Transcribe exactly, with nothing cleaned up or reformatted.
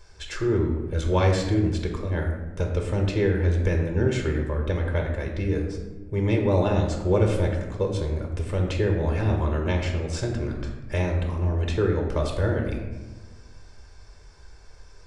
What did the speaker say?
It's true, as wise students declare, that the frontier has been the nursery of our democratic ideas. We may well ask what effect the closing of the frontier will have on our national sentiment and on our material prosperity.